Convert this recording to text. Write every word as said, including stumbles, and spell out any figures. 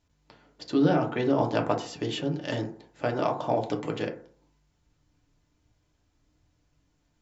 students are graded on their participation and final outcome of the project